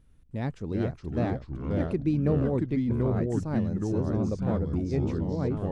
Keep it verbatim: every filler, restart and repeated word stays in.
Naturally, Naturally after that, after there that, could be no more dignified silences on the part of the injured wife